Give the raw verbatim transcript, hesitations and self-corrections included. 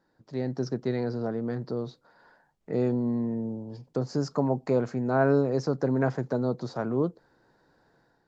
nutrientes que tienen esos alimentos. Em, entonces, como que al final eso termina afectando a tu salud.